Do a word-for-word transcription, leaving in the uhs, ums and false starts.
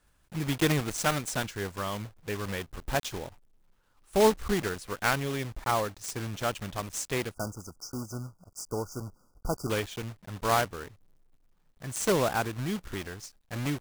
In the beginning of the seventh century of Rome, they were made perpetual. Four praetors were annually empowered to sit in judgment on the state offenses of treason, extortion, peculation, and bribery. And Sylla added new praetors and new